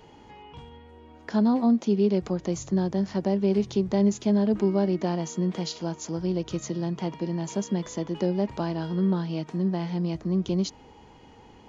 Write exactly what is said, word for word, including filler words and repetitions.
Kanal on T V reporta istinadən xəbər verir ki, Dənizkənarı Bulvar İdarəsinin təşkilatçılığı ilə keçirilən tədbirin əsas məqsədi dövlət bayrağının mahiyyətinin və əhəmiyyətinin geniş